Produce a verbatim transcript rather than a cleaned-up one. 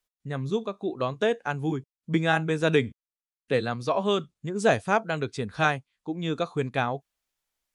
nhằm giúp các cụ đón Tết an vui, bình an bên gia đình. Để làm rõ hơn những giải pháp đang được triển khai cũng như các khuyến cáo